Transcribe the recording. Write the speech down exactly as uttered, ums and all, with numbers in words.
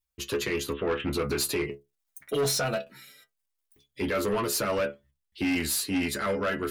to change the fortunes of this team. Or sell it. He doesn't want to sell it. He's he's outright